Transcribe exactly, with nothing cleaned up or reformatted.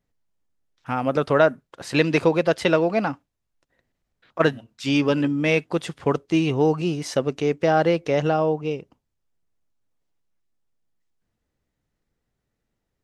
हाँ मतलब थोड़ा स्लिम दिखोगे तो अच्छे लगोगे ना। और जीवन में कुछ फुर्ती होगी, सबके प्यारे कहलाओगे।